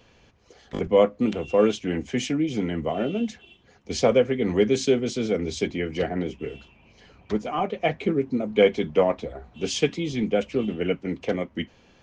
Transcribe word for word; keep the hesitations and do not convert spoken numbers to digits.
the Department of Forestry and Fisheries and Environment, the South African Weather Services, and the City of Johannesburg. Without accurate and updated data, the city's industrial development cannot be